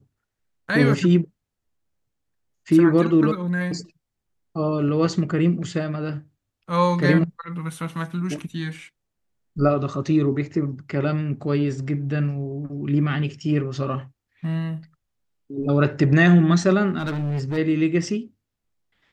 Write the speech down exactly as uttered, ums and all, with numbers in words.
ايوه كان وفي في سمعت له برضه اللي كذا هو اغنيه. اه اللي هو اسمه كريم أسامة ده. اه كريم، جامد برضه بس ما سمعتلوش كتير. لا ده خطير وبيكتب كلام كويس جدا وليه معاني كتير بصراحة. امم. لو رتبناهم مثلا، أنا بالنسبة لي ليجاسي،